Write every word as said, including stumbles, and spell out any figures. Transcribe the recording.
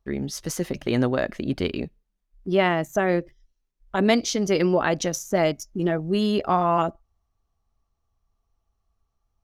rooms specifically in the work that you do? Yeah, so I mentioned it in what I just said. You know, we are